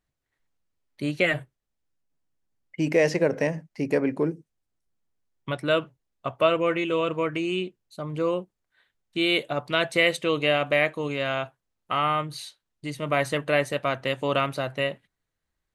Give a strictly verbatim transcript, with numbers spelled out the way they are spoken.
ठीक है। ठीक है, ऐसे करते हैं, ठीक है बिल्कुल। मतलब अपर बॉडी लोअर बॉडी समझो कि अपना चेस्ट हो गया, बैक हो गया, आर्म्स जिसमें बाइसेप ट्राइसेप आते हैं, फोर आर्म्स आते हैं,